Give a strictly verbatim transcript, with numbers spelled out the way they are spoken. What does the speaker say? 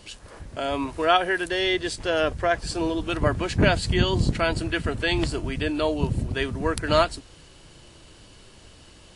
Um, we're out here today just uh, practicing a little bit of our bushcraft skills, trying some different things that we didn't know if they would work or not.